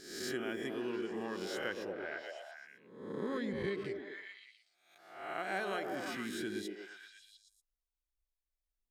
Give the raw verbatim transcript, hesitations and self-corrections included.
and I think a little bit more of a special back. Who are you picking? I like the Chiefs in this.